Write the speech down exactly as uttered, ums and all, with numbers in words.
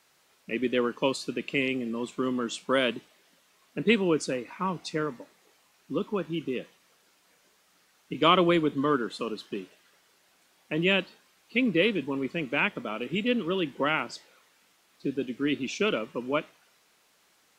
Maybe they were close to the king and those rumors spread. And people would say, how terrible. Look what he did. He got away with murder, so to speak. And yet, King David, when we think back about it, he didn't really grasp to the degree he should have of what